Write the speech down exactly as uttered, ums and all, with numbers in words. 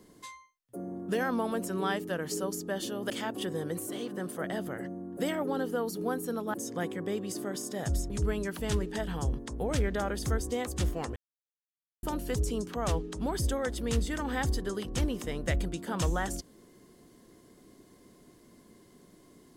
There are moments in life that are so special that capture them and save them forever. They are one of those once-in-a-lifetime, like your baby's first steps, you bring your family pet home, or your daughter's first dance performance. iPhone fifteen Pro, more storage means you don't have to delete anything that can become a lasting